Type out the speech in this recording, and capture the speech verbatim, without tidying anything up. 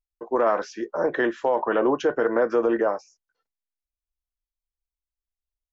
procurarsi anche il fuoco e la luce per mezzo del gas.